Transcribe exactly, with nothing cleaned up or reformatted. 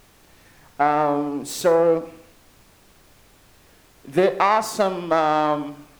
Um, so there are some um,